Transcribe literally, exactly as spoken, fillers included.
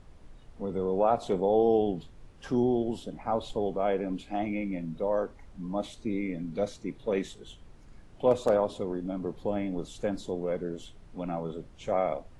where there were lots of old tools and household items hanging in dark, musty, and dusty places. Plus, I also remember playing with stencil letters when I was a child.